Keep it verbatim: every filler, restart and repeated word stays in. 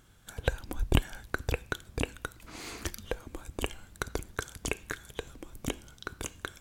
La matraca, traca, traca. La matraca, traca, traca. La matraca, traca,